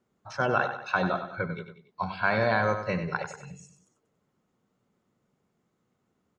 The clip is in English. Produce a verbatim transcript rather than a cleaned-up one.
ultralight pilot permit or higher aeroplane license.